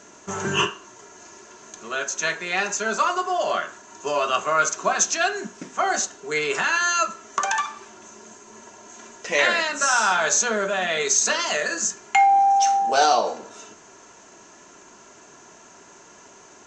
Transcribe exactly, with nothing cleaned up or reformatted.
Let's check the answers on the board. For the first question, first we have... Terrence. And our survey says... twelve.